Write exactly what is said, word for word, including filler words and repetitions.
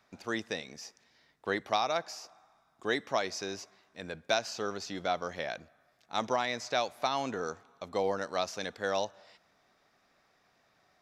three things: great products, great prices, and the best service you've ever had. I'm Brian Stout, founder of Go Hornet Wrestling Apparel.